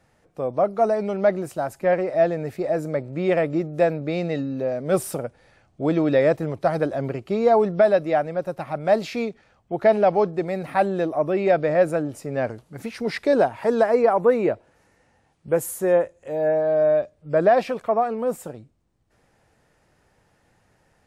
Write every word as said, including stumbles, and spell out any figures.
ضجة لأنه المجلس العسكري قال إن في أزمة كبيرة جدا بين مصر والولايات المتحدة الأمريكية، والبلد يعني ما تتحملش، وكان لابد من حل القضية بهذا السيناريو. مفيش مشكلة، حل أي قضية، بس بلاش القضاء المصري.